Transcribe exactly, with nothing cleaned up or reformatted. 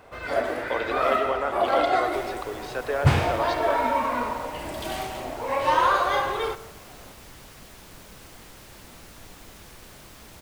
Ordenagailu bana ikasle bakoitzeko izatean eta gastuan.